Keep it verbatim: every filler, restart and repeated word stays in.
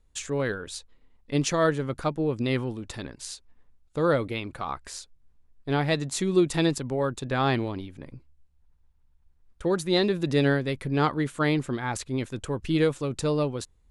destroyers, in charge of a couple of naval lieutenants, thorough gamecocks, and I had the two lieutenants aboard to dine one evening. Towards the end of the dinner, they could not refrain from asking if the torpedo flotilla was